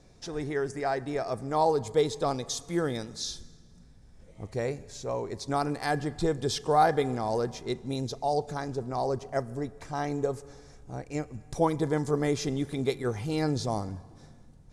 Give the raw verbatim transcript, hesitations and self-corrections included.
Actually, here is the idea of knowledge based on experience. Okay, so it's not an adjective describing knowledge. It means all kinds of knowledge, every kind of uh, point of information you can get your hands on.